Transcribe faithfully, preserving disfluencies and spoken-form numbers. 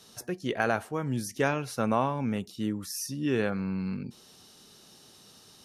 aspect qui est à la fois musical, sonore, mais qui est aussi, hem